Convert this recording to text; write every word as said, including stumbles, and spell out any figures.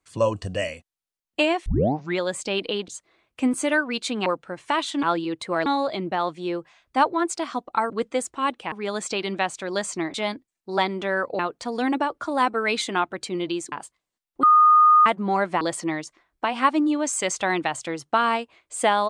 flow today. If real estate agents, consider reaching our professional you to our channel in Bellevue that wants to help our with this podcast real estate investor listener, agent, lender, or out to learn about collaboration opportunities. We add more value listeners by having you assist our investors buy, sell,